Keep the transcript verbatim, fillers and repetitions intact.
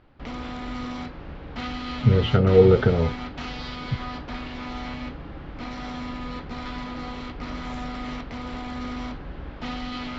ماشي انا اقول لك انا اهو.